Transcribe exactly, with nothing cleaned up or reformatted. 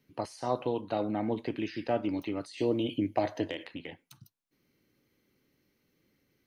passato da una molteplicità di motivazioni in parte tecniche.